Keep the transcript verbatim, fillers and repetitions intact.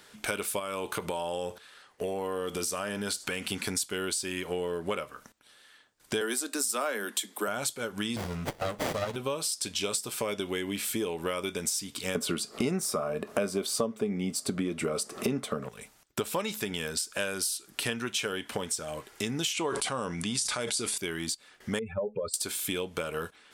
pedophile cabal or the Zionist banking conspiracy or whatever. There is a desire to grasp at reason outside of us to justify the way we feel rather than seek answers inside as if something needs to be addressed internally. The funny thing is, as Kendra Cherry points out, in the short term, these types of theories may help us to feel better